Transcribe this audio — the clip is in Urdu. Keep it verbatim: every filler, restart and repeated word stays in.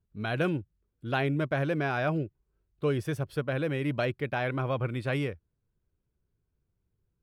میڈم، لائن میں پہلے میں آیا ہوں، تو اسے سب سے پہلے میری بائیک کے ٹائر میں ہوا بھرنی چاہیے۔